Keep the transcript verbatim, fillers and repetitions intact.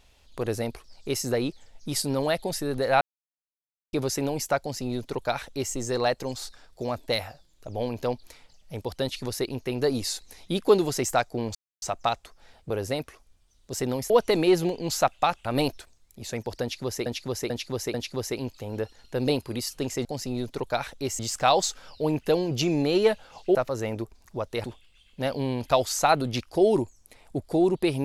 por exemplo, esses daí, isso não é considerado que você não está conseguindo trocar esses elétrons com a Terra, tá bom? Então, é importante que você entenda isso. E quando você está com um sapato, por exemplo, você não está, ou até mesmo um sapatamento, isso é importante que você, antes que você, antes que você, antes que você entenda também. Por isso tem que ser conseguindo trocar esse descalço, ou então de meia, ou está fazendo o aterro, né? Um calçado de couro. O couro permite